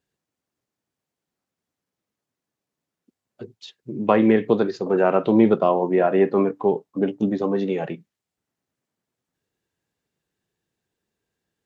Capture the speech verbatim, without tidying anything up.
अच्छ भाई मेरे को तो नहीं समझ आ रहा, तुम ही बताओ अभी यार, ये तो मेरे को बिल्कुल भी समझ नहीं आ रही।